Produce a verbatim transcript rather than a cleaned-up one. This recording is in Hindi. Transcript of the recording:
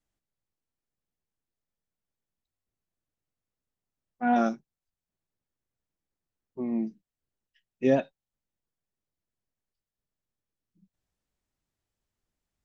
हाँ। हम्म। या